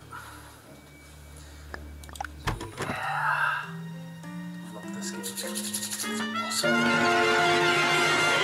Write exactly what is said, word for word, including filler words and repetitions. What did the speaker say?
Lock this in. Awesome.